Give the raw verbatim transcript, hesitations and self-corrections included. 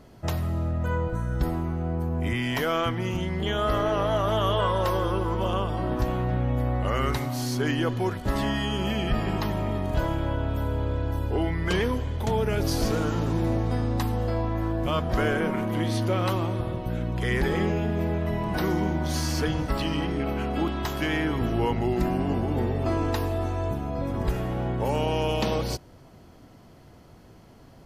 e a minha alma anseia por ti, o meu coração aberto está querendo sentir o teu amor. Oh,